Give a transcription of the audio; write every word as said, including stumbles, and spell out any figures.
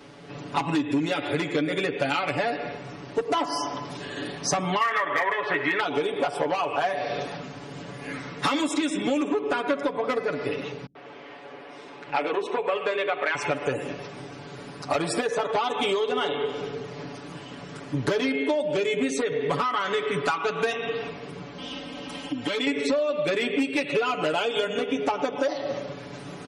अपनी दुनिया खड़ी करने के लिए तैयार है, उतना सम्मान और गौरव से जीना गरीब का स्वभाव है। हम उसकी इस मूलभूत ताकत को पकड़ करके अगर उसको बल देने का प्रयास करते हैं, और इसलिए सरकार की योजनाएं गरीब को गरीबी से बाहर आने की ताकत दें, गरीब से गरीबी के खिलाफ लड़ाई लड़ने की ताकत दें,